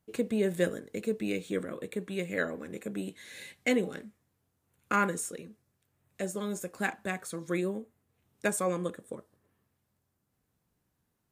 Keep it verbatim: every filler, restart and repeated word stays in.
It could be a villain. It could be a hero. It could be a heroine. It could be anyone. Honestly, as long as the clapbacks are real, that's all I'm looking for.